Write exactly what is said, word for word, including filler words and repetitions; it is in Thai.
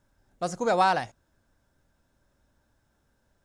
รอสักครู่แปลว่าอะไร